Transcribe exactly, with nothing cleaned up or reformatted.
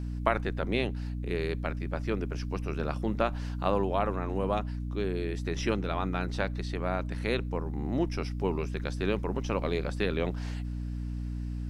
parte también eh, participación de presupuestos de la Junta, ha dado lugar a una nueva eh, extensión de la banda ancha que se va a tejer por muchos pueblos de Castilla y León, por muchas localidades de Castilla y León.